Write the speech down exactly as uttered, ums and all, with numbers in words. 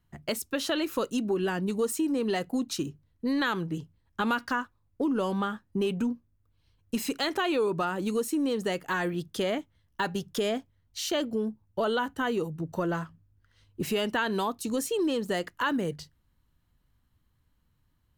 especially for Igbo land, you go see name like Uche, Nnamdi, Amaka, Uloma, Nedu. If you enter Yoruba, you go see names like Arike, Abike, Shegun, Olatayo, Bukola. If you enter North, you go see names like Ahmed,